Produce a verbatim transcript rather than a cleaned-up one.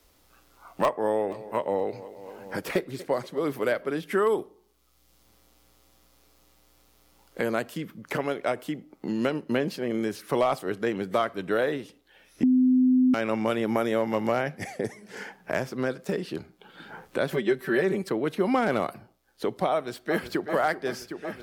Uh-oh, uh-oh. I take responsibility for that, but it's true. And I keep coming, I keep mem- mentioning this philosopher. His name is Doctor Dre. He mind on money and money on my mind. That's a meditation. That's what you're creating. So what's your mind on? So part of the spiritual practice